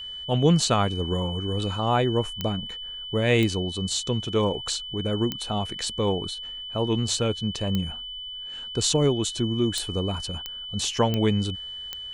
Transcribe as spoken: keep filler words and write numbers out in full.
On one side of the road rose a high, rough bank, where hazels and stunted oaks, with their roots half exposed, held uncertain tenure. The soil was too loose for the latter, and strong winds